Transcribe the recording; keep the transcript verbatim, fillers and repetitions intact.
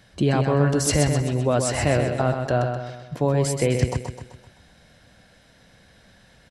The award ceremony was held at the Boise State